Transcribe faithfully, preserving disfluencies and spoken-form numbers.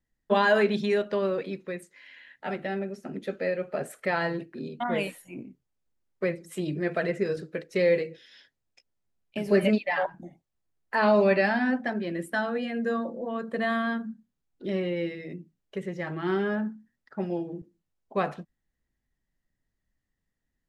actuado, dirigido todo y pues a mí también me gusta mucho Pedro Pascal y Ay, pues, sí, pues sí, me ha parecido súper chévere. es un Pues mira, elenco. ahora también he estado viendo otra eh, que se llama como Cuatro